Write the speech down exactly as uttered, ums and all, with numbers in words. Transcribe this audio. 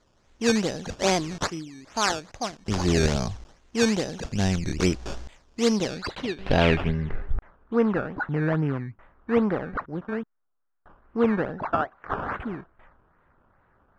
Windows N T five point zero. Windows ninety-eight. Windows two thousand. Windows Millennium. Windows Weekly. Windows X P.